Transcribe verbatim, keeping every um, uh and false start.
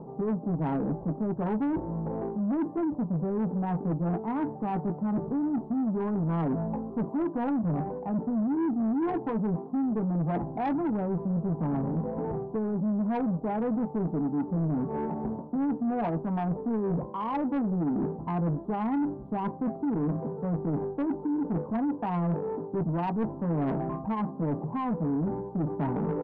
his desires to take over? Listen to today's message and ask God to come into your life, to take over, and to use you for His kingdom in whatever way He desires. There is no better decision we can make. Here's more from our series, I Believe, out of John chapter two, verses thirteen to twenty-five, with Robert Farrell, pastor of Calvary, Tucson.